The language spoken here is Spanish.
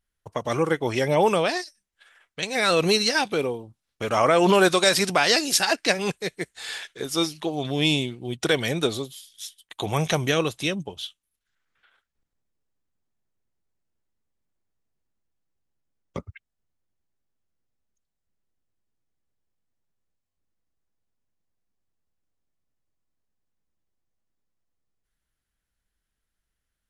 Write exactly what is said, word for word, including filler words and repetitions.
Los papás lo recogían a uno, "Ve, vengan a dormir ya", pero, pero ahora a uno le toca decir, vayan y salgan. Eso es como muy, muy tremendo. Eso es, cómo han cambiado los tiempos.